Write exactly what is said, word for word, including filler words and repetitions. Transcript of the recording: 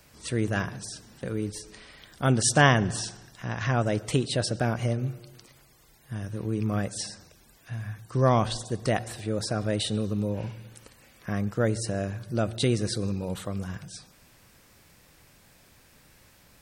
through that, that we'd understand uh, how they teach us about him, uh, that we might uh, grasp the depth of your salvation all the more and grow to love Jesus all the more from that.